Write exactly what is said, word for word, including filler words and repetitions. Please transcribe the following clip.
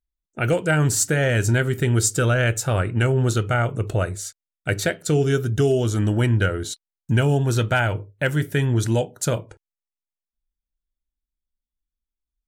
I got downstairs and everything was still airtight. No one was about the place. I checked all the other doors and the windows. No one was about. Everything was locked up.